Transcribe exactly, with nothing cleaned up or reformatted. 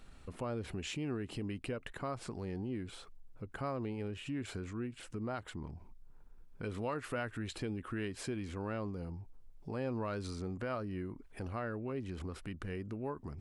The finest machinery can be kept constantly in use. Economy in its use has reached the maximum. As large factories tend to create cities around them, land rises in value and higher wages must be paid to workmen.